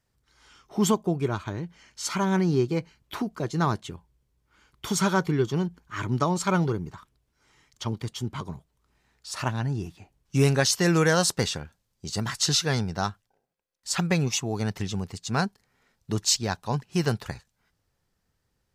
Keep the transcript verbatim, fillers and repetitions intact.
후속곡이라 할 사랑하는 이에게 투까지 나왔죠. 투사가 들려주는 아름다운 사랑 노래입니다. 정태춘, 박은옥, 사랑하는 이에게. 유행가 시대를 노래하다 스페셜, 이제 마칠 시간입니다. 삼백육십오 개는 들지 못했지만 놓치기 아까운 히든 트랙,